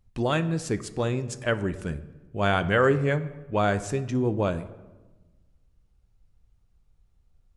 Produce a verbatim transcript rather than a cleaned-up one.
Blindness explains everything. Why I marry him, why I send you away.